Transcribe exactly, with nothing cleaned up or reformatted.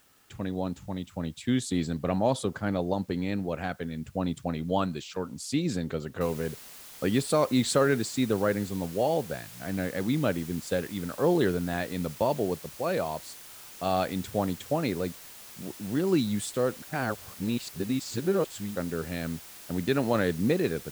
twenty-one twenty twenty-two season, but I'm also kind of lumping in what happened in twenty twenty-one, the shortened season because of COVID. Like you saw, you started to see the writings on the wall then. I know we might even said it even earlier than that in the bubble with the playoffs uh, in twenty twenty. Like really, you start under him, and we didn't want to admit it at the